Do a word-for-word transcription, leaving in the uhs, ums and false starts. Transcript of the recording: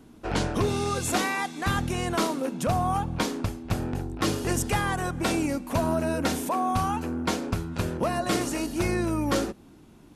Who's that knocking on the door? There's gotta be a quarter to four. Well, is it you?